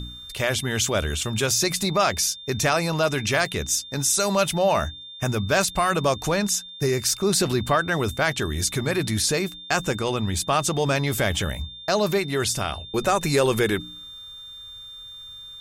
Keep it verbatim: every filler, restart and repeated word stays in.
Cashmere sweaters from just sixty bucks, Italian leather jackets, and so much more. And the best part about Quince, they exclusively partner with factories committed to safe, ethical, and responsible manufacturing. Elevate your style without the elevated